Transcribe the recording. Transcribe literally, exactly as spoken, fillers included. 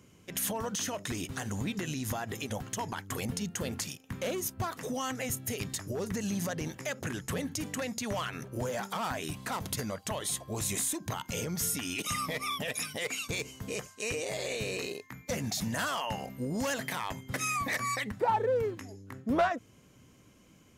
It followed shortly and we delivered in October twenty twenty. Ace Park One Estate was delivered in April twenty twenty-one, where I, Captain Otosh, was your super M C. And now, welcome. Karibu, my